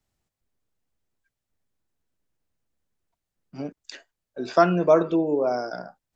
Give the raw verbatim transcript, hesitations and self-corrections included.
مم. الفن برضو